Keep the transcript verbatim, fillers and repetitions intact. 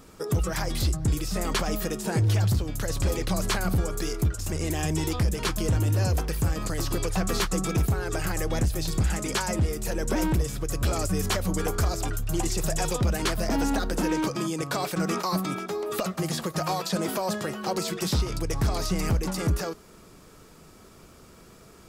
Overhype shit, need a soundbite for the time capsule. Press play, they pause time for a bit. Smitten, I admit it, cause they kick it, I'm in love with the fine print. Scribble type of shit they wouldn't find behind it. Why the suspicious behind the eyelid. Tell her reckless with the clauses, careful with it cost me. Need this shit forever, but I never ever stop until they put me in the coffin or they off me. Fuck niggas quick to auction, they false print. Always treat this shit with a caution or they ten toe.